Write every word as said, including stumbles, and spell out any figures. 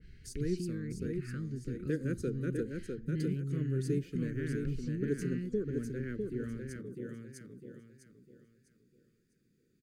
slave songs, slave songs. Like, that's a that's a that's a that's a conversation to have, but it's an important one to have with your ensemble.